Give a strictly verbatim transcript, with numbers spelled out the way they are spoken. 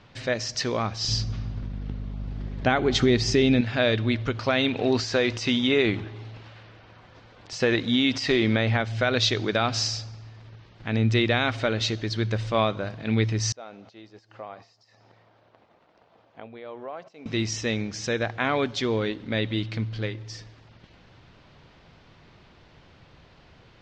manifest to us. That which we have seen and heard we proclaim also to you, so that you too may have fellowship with us. And indeed our fellowship is with the Father and with his Son, Jesus Christ. And we are writing these things so that our joy may be complete.